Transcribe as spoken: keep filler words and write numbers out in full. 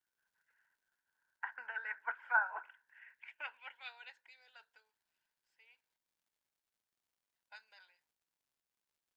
Ándale, por favor. No, por favor, escríbelo tú. ¿Sí? Ándale.